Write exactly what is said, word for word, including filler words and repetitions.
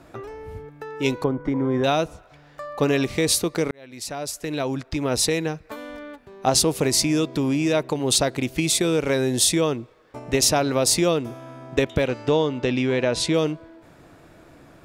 Y en continuidad con el gesto que realizaste en la última cena, has ofrecido tu vida como sacrificio de redención, de salvación, de perdón, de liberación,